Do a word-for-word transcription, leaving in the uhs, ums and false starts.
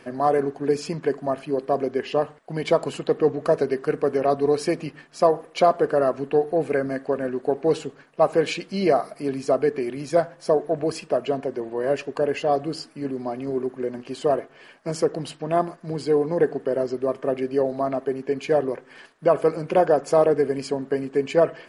Mai mare lucrurile simple, cum ar fi o tablă de șah, cum e cea cusută pe o bucată de cârpă de Radu Rosetti, sau cea pe care a avut-o o vreme Corneliu Coposu, la fel și Ia Elizabetei Rizea sau obosita geantă de voiaj cu care și-a adus Iuliu Maniu lucrurile în închisoare. Însă, cum spuneam, muzeul nu recuperează doar tragedia umană a penitenciarilor. De altfel, întreaga țară devenise un penitenciar,